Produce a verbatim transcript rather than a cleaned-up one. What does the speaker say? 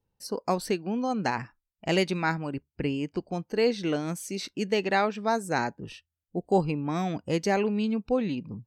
ao segundo andar. Ela é de mármore preto com três lances e degraus vazados. O corrimão é de alumínio polido.